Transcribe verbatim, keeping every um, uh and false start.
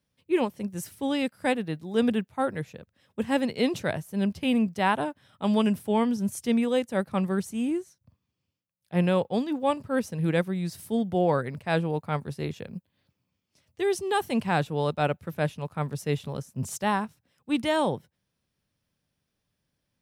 You don't think this fully accredited limited partnership would have an interest in obtaining data on what informs and stimulates our conversees? I know only one person who'd ever use full bore in casual conversation. There is nothing casual about a professional conversationalist and staff. We delve.